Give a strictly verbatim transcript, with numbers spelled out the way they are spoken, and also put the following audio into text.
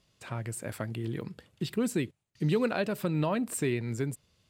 Tagesevangelium. Ich grüße Sie. Im jungen Alter von neunzehn sind